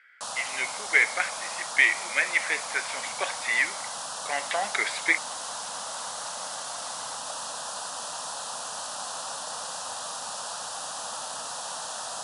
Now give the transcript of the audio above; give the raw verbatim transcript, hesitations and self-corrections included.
Il ne pouvait participer aux manifestations sportives qu'en tant que spectateur.